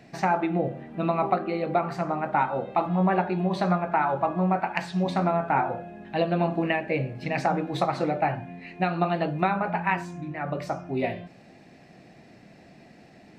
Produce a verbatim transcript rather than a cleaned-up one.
sabi mo ng mga pagyayabang sa mga tao, pagmamalaki mo sa mga tao, pagmamataas mo sa mga tao. Alam naman po natin, sinasabi po sa kasulatan, na ang mga nagmamataas, binabagsak po yan.